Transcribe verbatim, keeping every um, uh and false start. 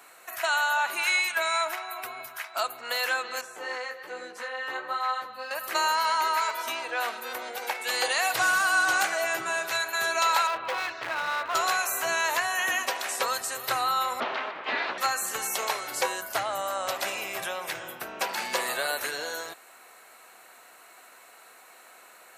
था ही रहूं, अपने रब से तुझे मांगता ही रहूं, तेरे बारे में दिन रात शामों से सोचता हूँ, बस सोचता ही रहूं, मेरा दिल